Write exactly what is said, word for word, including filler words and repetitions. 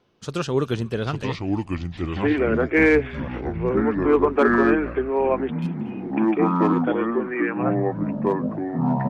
Nosotros seguro que es interesante. Nosotros seguro que es interesante. Sí, la verdad que pues, hemos podido contar con él. Tengo amistad con él y demás.